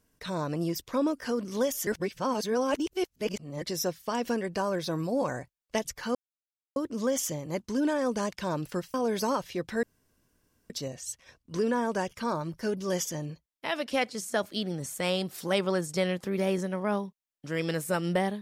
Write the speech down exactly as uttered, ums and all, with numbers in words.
com and use promo code LISTEN for purchase of five hundred dollars or more. That's code LISTEN at Blue Nile dot com for dollars off your purchase. Blue Nile dot com, code LISTEN. Ever catch yourself eating the same flavorless dinner three days in a row? Dreaming of something better?